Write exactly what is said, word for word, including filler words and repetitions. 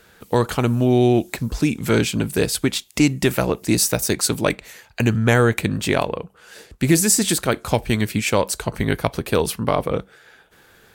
or a kind of more complete version of this, which did develop the aesthetics of like an American giallo. Because this is just like copying a few shots, copying a couple of kills from Bava.